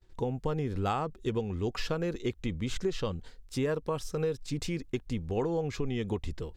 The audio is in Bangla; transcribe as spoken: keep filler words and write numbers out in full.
কোম্পানির লাভ এবং লোকসানের একটি বিশ্লেষণ চেয়ারপারসনের চিঠির একটি বড় অংশ নিয়ে গঠিত।